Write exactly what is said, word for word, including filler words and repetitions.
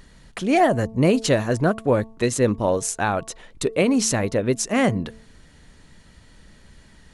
Clear that nature has not worked this impulse out to any sight of its end.